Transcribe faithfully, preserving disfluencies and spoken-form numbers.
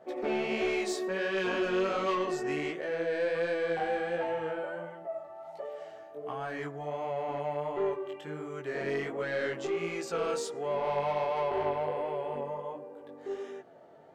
Peace fills the air. I walked today where Jesus walked.